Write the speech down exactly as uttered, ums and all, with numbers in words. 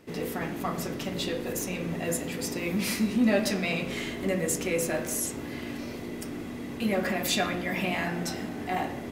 Different forms of kinship that seem as interesting, you know, to me. And in this case, that's, you know, kind of showing your hand at